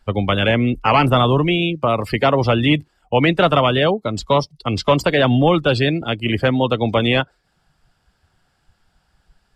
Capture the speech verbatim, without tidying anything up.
L'acompanyarem abans d'anar a dormir, per ficar-vos al llit, o mentre treballeu, que ens, cost, ens consta que hi ha molta gent a qui li fem molta companyia